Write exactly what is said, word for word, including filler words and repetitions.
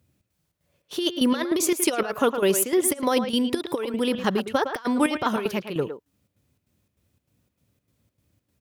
সি ইমান বেছি চিঞৰ বাখৰ কৰিছিল যে মই দিনটোত কৰিম বুলি ভাবি থোৱা কামবোৰেই পাহৰি থাকিলোঁ